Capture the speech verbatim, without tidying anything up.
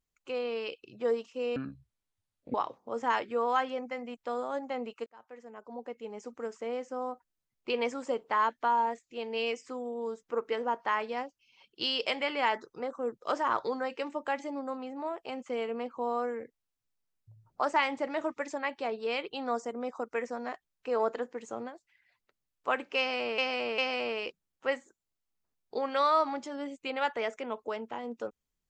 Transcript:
que yo dije, wow, o sea, yo ahí entendí todo, entendí que cada persona como que tiene su proceso, tiene sus etapas, tiene sus propias batallas y en realidad mejor, o sea, uno hay que enfocarse en uno mismo, en ser mejor, o sea, en ser mejor persona que ayer y no ser mejor persona que otras personas, porque pues uno muchas veces tiene batallas que no cuenta,